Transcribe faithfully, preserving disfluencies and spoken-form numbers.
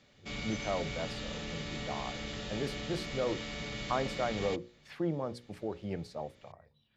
Mikhail Bessel when he died. And this, this note Einstein wrote three months before he himself died.